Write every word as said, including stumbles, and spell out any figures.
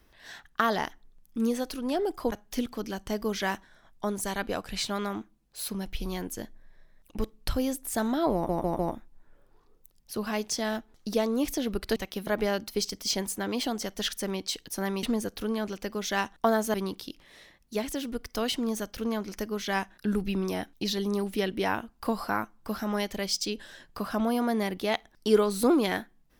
Ale nie zatrudniamy coacha tylko dlatego, że on zarabia określoną sumę pieniędzy, bo to jest za mało. Słuchajcie, ja nie chcę, żeby ktoś takie wrabia dwieście tysięcy na miesiąc, ja też chcę mieć, co najmniej mnie zatrudniał, dlatego że ona za wyniki. Ja chcę, żeby ktoś mnie zatrudniał, dlatego że lubi mnie, jeżeli nie uwielbia, kocha, kocha moje treści, kocha moją energię i rozumie,